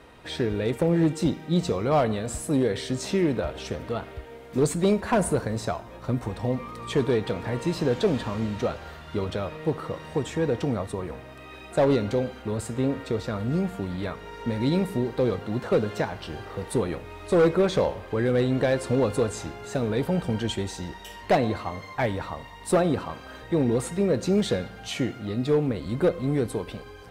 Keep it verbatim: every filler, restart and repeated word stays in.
是《雷锋日记》一九六二年四月十七日的选段。螺丝钉看似很小、很普通，却对整台机器的正常运转有着不可或缺的重要作用。在我眼中，螺丝钉就像音符一样，每个音符都有独特的价值和作用。作为歌手，我认为应该从我做起，向雷锋同志学习，干一行爱一行，钻一行，用螺丝钉的精神去研究每一个音乐作品。